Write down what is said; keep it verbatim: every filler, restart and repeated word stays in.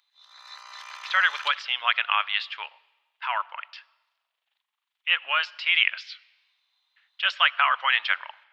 He started with what seemed like an obvious tool, PowerPoint. It was tedious, just like PowerPoint in general.